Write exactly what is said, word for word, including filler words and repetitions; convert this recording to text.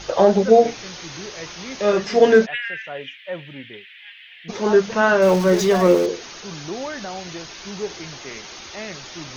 En gros, euh, pour ne pour ne pas, euh, on va dire, euh,